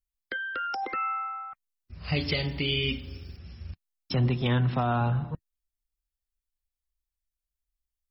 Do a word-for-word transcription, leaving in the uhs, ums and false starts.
Hai cantik. Cantiknya Anfa.